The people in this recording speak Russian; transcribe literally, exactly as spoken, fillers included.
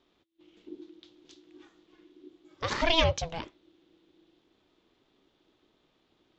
А хрен тебя.